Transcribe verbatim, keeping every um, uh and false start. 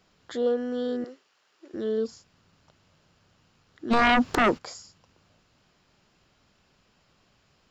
dreaming news, new books.